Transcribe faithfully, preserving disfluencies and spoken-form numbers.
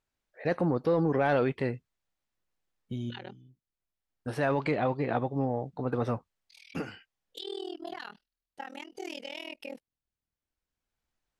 Era como todo muy raro, ¿viste? claro. Y no sé, ¿a vos qué, a vos qué, a vos cómo, cómo te pasó? Y mira, también te diré que